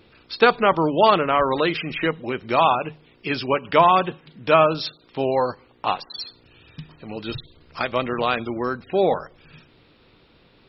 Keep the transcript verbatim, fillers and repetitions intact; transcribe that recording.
Step number one in our relationship with God is what God does for us. And we'll just, I've underlined the word for.